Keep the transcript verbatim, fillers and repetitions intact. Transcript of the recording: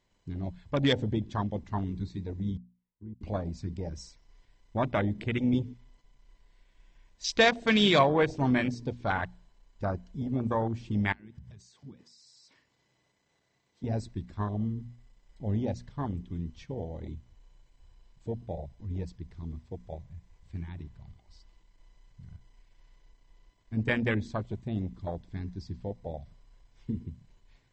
You know, but you have a big jumbotron to see the re replays, I guess. What, are you kidding me? Stephanie always laments the fact that even though she married a Swiss, he has become, or he has come to enjoy football, or he has become a football fanatic almost. Yeah. And then there is such a thing called fantasy football.